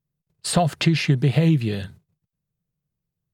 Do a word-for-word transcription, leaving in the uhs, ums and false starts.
Soft tissue behavior.